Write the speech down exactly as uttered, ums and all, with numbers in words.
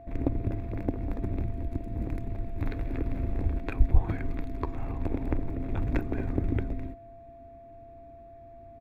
the warm glow of the moon.